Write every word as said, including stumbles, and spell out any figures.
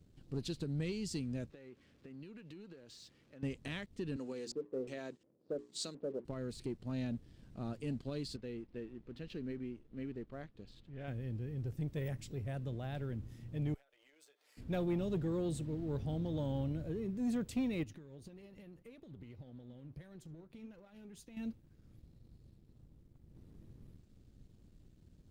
But it's just amazing that they, they knew to do this, and they acted in a way as if they had some type of fire escape plan uh, in place that they, they potentially maybe maybe they practiced. Yeah, and to, and to think they actually had the ladder and, and knew how to use it. Now, we know the girls were, were home alone. Uh, these are teenage girls and, and, and able to be home alone. Parents working, I understand?